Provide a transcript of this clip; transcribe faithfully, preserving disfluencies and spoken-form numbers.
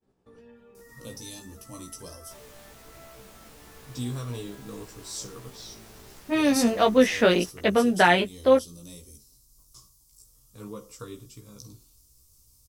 at the end of twenty twelve. Do you have any military service? হুম হুম অবশ্যই এবং দায়িত্ব And what trade did you have?